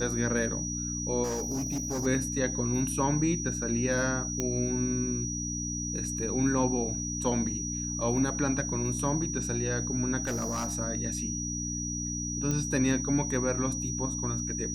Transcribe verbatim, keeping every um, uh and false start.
es guerrero. O un tipo bestia con un zombie, te salía un, este, un lobo zombie. O una planta con un zombie, te salía como una calabaza y así. Entonces tenía como que ver los tipos con los que te